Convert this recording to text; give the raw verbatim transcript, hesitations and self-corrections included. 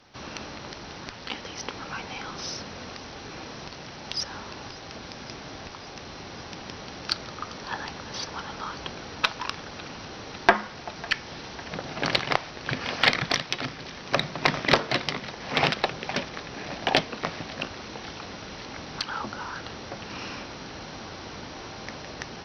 At least for my nails. So I like this one a lot. Oh God.